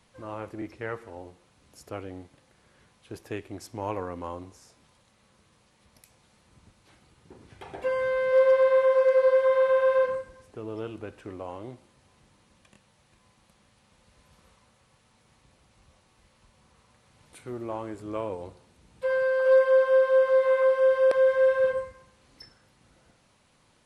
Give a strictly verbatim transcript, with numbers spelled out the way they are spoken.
Now I have to be careful, starting just taking smaller amounts. Still a little bit too long. Too long is low.